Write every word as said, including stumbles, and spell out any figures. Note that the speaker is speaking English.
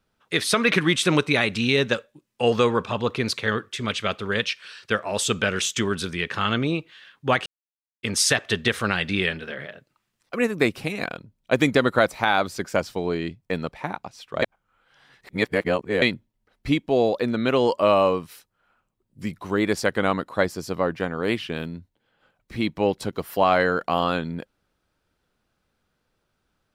If somebody could reach them with the idea that although Republicans care too much about the rich, they're also better stewards of the economy, why can't they incept a different idea into their head? I mean, I think they can. I think Democrats have successfully in the past, right? I mean, people in the middle of the greatest economic crisis of our generation, people took a flyer on